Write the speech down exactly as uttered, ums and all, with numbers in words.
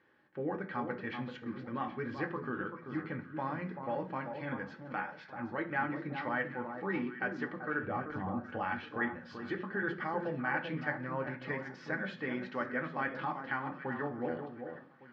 For the competition scoops them up. With ZipRecruiter, you can find qualified candidates fast. And right now you can try it for free at ZipRecruiter.com slash greatness. ZipRecruiter's powerful matching technology takes center stage to identify top talent for your role.